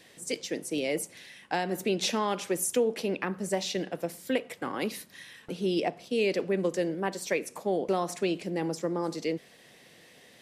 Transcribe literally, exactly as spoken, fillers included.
constituency is, um, has been charged with stalking and possession of a flick knife. He appeared at Wimbledon Magistrates Court last week and then was remanded in